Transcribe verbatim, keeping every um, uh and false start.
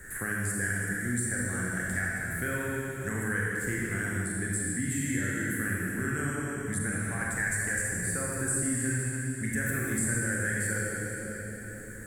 Friends down at the Goose, headlined by Captain Phil. And over at Cape Islands Mitsubishi, our good friend Bruno, who's been a podcast guest himself this season. We definitely send our thanks out